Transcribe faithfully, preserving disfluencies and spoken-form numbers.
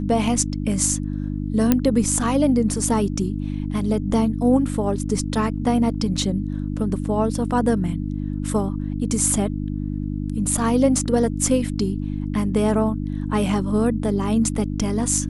Behest is, learn to be silent in society and let thine own faults distract thine attention from the faults of other men. For it is said, in silence dwelleth safety, and thereon I have heard the lines that tell us,